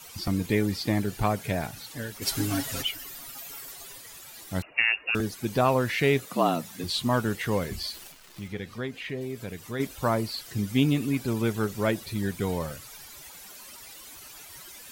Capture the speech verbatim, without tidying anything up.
It's on the Daily Standard Podcast. Eric, it's been my pleasure. Our th- is the Dollar Shave Club, the smarter choice. You get a great shave at a great price, conveniently delivered right to your door.